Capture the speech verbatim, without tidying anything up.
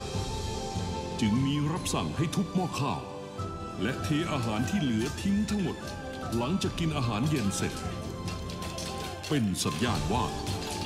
จึงมีรับสั่งให้ทุบหม้อข้าวและเทอาหารที่เหลือทิ้งทั้งหมดหลังจากกินอาหารเย็นเสร็จเป็นสัญญาณว่า